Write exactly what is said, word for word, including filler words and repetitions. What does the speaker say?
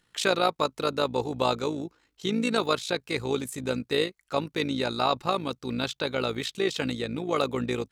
ಅಕ್ಷರ ಪತ್ರದ ಬಹುಭಾಗವು ಹಿಂದಿನ ವರ್ಷಕ್ಕೆ ಹೋಲಿಸಿದಂತೆ ಕಂಪನಿಯ ಲಾಭ ಮತ್ತು ನಷ್ಟಗಳ ವಿಶ್ಲೇಷಣೆಯನ್ನು ಒಳಗೊಂಡಿರುತ್ತದೆ.